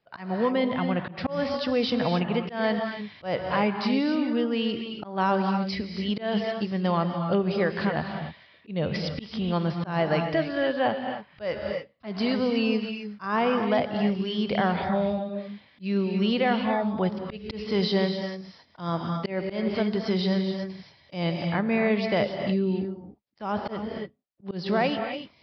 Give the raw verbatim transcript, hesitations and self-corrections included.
I'm a woman, I want to control the situation, I want to get it done, but I do really allow you to lead us, even though I'm over here kind of, you know, speaking on the side, like, da, da, da, da. But I do believe I let you lead our home. You lead our home with big decisions. Um, there have been some decisions in our marriage that you thought that was right,